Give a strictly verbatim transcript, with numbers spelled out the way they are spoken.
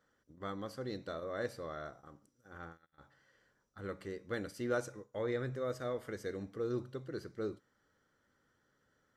Va más orientado a eso, a, a- a- a lo que, bueno, sí vas, obviamente vas a ofrecer un producto, pero ese producto